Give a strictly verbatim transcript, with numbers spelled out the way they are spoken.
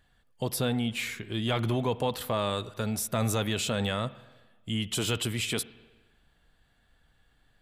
ocenić, jak długo potrwa ten stan zawieszenia i czy rzeczywiście